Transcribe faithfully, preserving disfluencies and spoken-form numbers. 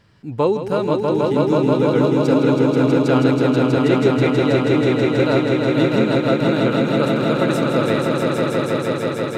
ಬೌದ್ಧ ಮತ್ತು ಹಿಂದೂ ಮೂಲಗಳು ಚಂದ್ರಗುಪ್ತ ಚಾಣಕ್ಯನ ವಿಭಿನ್ನ ಕಥನಗಳನ್ನು ಪ್ರಸ್ತುತಪಡಿಸುತ್ತವೆ.